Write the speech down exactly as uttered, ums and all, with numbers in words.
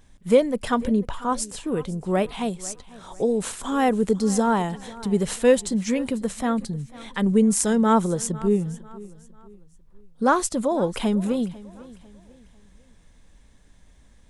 Then the company passed through it in great haste, all fired with a desire to be the first to drink of the fountain and win so marvellous a boon. Last of all came V.